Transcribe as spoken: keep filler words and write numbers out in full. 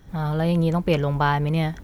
อ้าวแล้วอย่างนี้ต้องเปลี่ยนโรงพยาบาลไหมเนี่ย